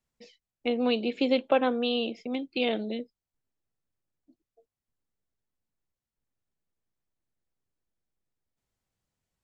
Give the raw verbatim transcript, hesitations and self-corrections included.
Es muy difícil para mí, ¿si me entiendes?